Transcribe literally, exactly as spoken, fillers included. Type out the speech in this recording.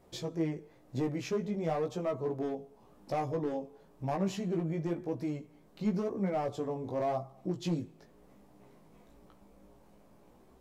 সাথে যে বিষয়টি নিয়ে আলোচনা করব তা হলো মানসিক রোগীদের প্রতি কি ধরনের আচরণ করা উচিত।